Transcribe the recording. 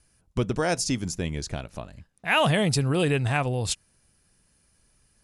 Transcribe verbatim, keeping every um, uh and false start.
But the Brad Stevens thing is kind of funny. Al Harrington really didn't have a little